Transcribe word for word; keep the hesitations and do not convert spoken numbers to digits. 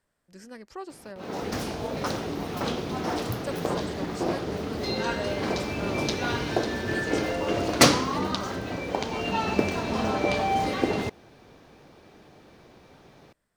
느슨하게 풀어줬어요. 진짜 너무